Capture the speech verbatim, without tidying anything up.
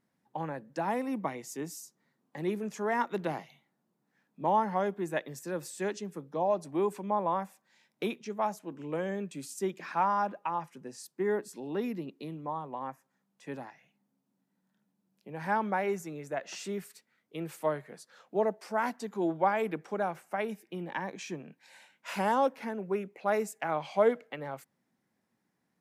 on a daily basis and even throughout the day. My hope is that instead of searching for God's will for my life, each of us would learn to seek hard after the Spirit's leading in my life today. You know, how amazing is that shift in focus? What a practical way to put our faith in action. How can we place our hope and our